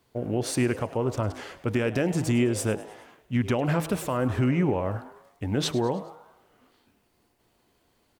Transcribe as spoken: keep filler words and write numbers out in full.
We'll see it a couple other times. But the identity is that you don't have to find who you are in this world.